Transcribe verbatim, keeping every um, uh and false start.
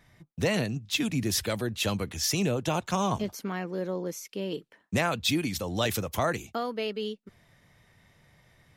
Then Judy discovered Chumba Casino dot com. It's my little escape. Now Judy's the life of the party. Oh, baby.